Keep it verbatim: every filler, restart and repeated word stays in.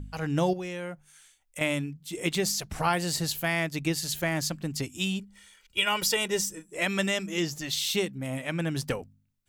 out of nowhere, and it just surprises his fans. It gives his fans something to eat. You know what I'm saying? This Eminem is the shit, man. Eminem is dope.